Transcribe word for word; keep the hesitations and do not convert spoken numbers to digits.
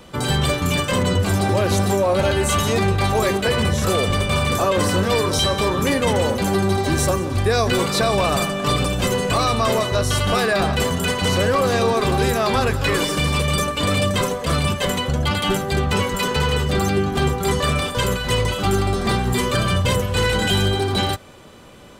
Nuestro agradecimiento extenso al señor Saturnino y Santiago Chagua, Ama Guacaspara, señora Gordina Márquez.